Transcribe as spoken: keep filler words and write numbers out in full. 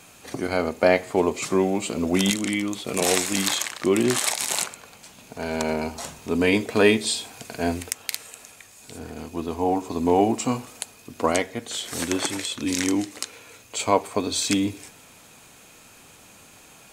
You have a bag full of screws and wheel wheels and all these goodies. Uh, the main plates and uh, with a hole for the motor, the brackets, and this is the new top for the C